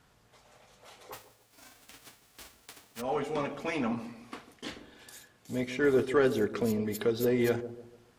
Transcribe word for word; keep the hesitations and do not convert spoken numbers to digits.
You always want to clean them. Make sure the threads are clean because they uh,